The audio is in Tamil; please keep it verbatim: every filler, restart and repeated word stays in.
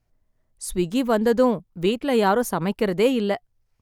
ஸ்விக்கி வந்ததும் வீட்ல யாரும் சமைக்கிறதே இல்ல.